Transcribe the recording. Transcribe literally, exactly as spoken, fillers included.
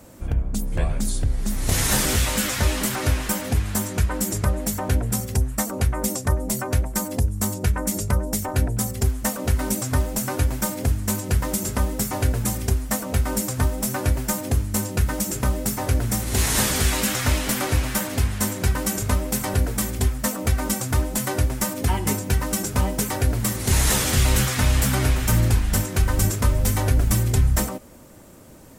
minutes.